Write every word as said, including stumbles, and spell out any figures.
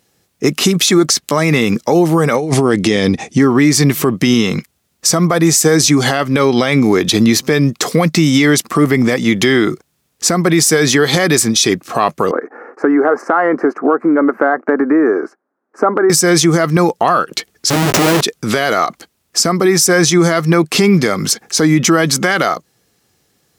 It keeps you explaining over and over again your reason for being. Somebody says you have no language, and you spend twenty years proving that you do. Somebody says your head isn't shaped properly, so you have scientists working on the fact that it is. Somebody says you have no art, so you dredge that up. Somebody says you have no kingdoms, so you dredge that up.